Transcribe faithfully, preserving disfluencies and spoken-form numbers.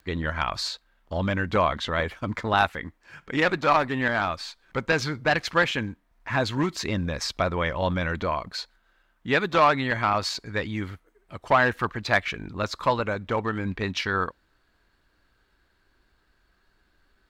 in your house. All men are dogs, right? I'm laughing, but you have a dog in your house. But that's, that expression has roots in this, by the way, all men are dogs. You have a dog in your house that you've acquired for protection. Let's call it a Doberman Pinscher.